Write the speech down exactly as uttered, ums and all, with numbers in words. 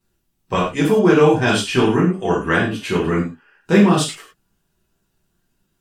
But if a widow has children or grandchildren, they must